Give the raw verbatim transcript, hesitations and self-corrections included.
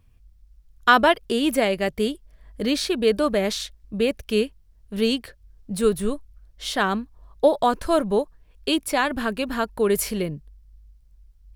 আবার এই জায়গাতেই ঋষি বেদব্যাস বেদকে ঋগ, যজুঃ, সাম ও অথর্ব এই চার ভাগে ভাগ করেছিলেন।